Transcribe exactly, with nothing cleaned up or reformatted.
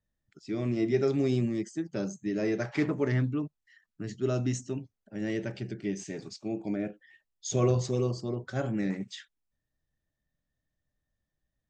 Sí, y hay dietas muy, muy estrictas. De la dieta keto, por ejemplo, no sé si tú la has visto. Hay una dieta keto que es eso, es como comer solo, solo, solo carne, de hecho.